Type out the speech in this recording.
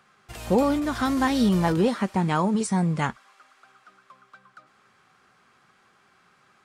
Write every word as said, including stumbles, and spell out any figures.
幸運の販売員が上畑直美さんだ。